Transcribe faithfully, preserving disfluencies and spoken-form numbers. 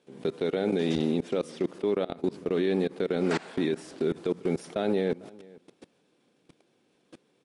Te tereny i infrastruktura, uzbrojenie terenów jest w dobrym stanie.